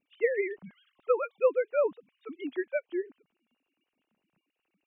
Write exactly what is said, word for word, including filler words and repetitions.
carriers, so as builders know some, some interceptors.